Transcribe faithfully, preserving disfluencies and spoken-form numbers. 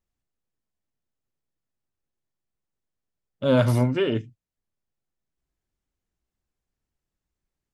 É, vamos ver.